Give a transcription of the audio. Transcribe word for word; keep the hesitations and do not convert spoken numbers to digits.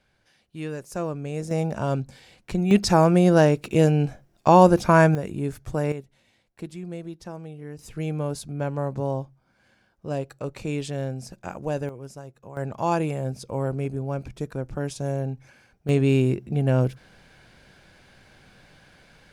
You, that's so amazing. Um, can you tell me, like, in all the time that you've played, could you maybe tell me your three most memorable, like, occasions, uh, whether it was like, or an audience, or maybe one particular person, maybe, you know,